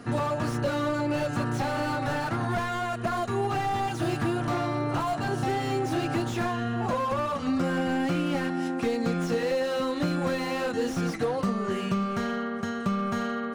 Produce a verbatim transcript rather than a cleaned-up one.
What was done as the time had arrived, all the ways we could roam, all the things we could try. Oh my, can you tell me where this is gonna lead?